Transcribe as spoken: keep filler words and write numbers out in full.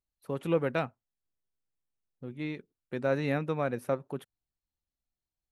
सोच लो बेटा, क्योंकि पिताजी हैं तुम्हारे, सब कुछ।